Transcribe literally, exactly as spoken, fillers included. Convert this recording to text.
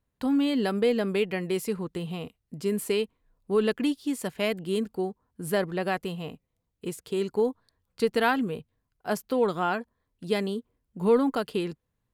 ہاتھوں میں لمبے لمبے ڈنڈے سے ہوتے ہیں جن سے وہ لکڑی کی سفید گیند کو ضرب لگاتے ہیں اس کھیل کو چترال میں استوڑ غاڑ یعنی گھوڑوں کا کھیل